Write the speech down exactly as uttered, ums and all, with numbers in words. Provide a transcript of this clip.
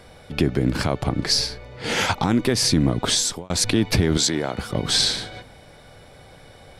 იგებენ ხაფანგს. ანკესი მაქვს, სხვას კი თევზი არ ყავს.